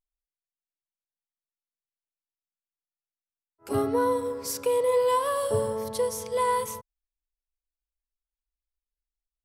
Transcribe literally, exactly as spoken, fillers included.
Come on, skinny love, just last